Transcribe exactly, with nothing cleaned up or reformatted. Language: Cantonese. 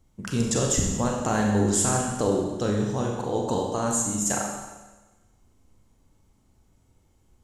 唔見咗荃灣大帽山道對開嗰個巴士站。